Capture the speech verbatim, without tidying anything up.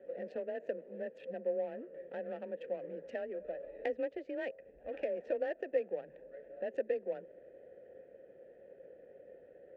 And so that's a, that's number one. I don't know how much you want me to tell you, but... As much as you like. Okay, so that's a big one. That's a big one.